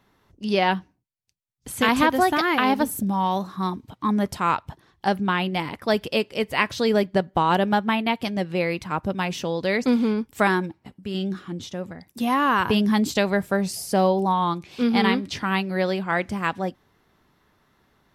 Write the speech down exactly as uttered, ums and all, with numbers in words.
Yeah. Sit I have like side. I have a small hump on the top of my neck. Like it, it's actually like the bottom of my neck and the very top of my shoulders mm-hmm. from being hunched over. Yeah. Being hunched over for so long. Mm-hmm. And I'm trying really hard to have like